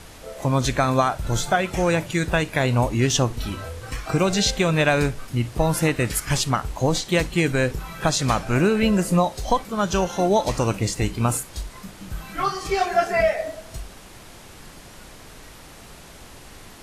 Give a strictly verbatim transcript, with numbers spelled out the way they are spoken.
この時間は都市対抗野球大会の優勝旗、黒字式を狙う日本製鉄鹿島公式野球部鹿島ブルーウィングスのホットな情報をお届けしていきます。黒字式を目指して